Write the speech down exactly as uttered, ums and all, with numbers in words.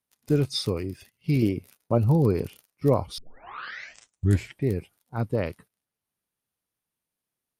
Drysodd hi, mae'n hwyr, dros milltir adeg.